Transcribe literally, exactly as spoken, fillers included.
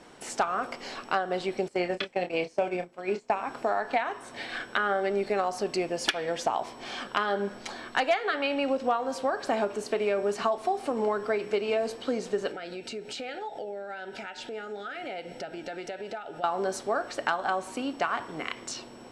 stock. Um, as you can see, this is going to be a sodium-free stock for our cats, um, and you can also do this for yourself. Um, again, I'm Amy with Wellness Works. I hope this video was helpful. For more great videos, please visit my YouTube channel or um, catch me online at w w w dot wellness works l l c dot net.